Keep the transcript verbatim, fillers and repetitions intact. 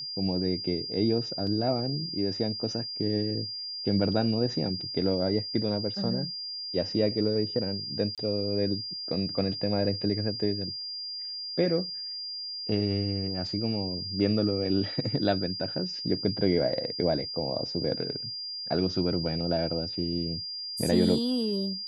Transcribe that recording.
como de que ellos hablaban y decían cosas que, que en verdad no decían, porque lo había escrito una persona Ujú. y hacía que lo dijeran dentro del, con, con el tema de la inteligencia artificial. Pero, eh, así como viéndolo el- las ventajas, yo encuentro que igual, igual es como súper, algo súper bueno, la verdad, sí. Mira, yo lo, Sí,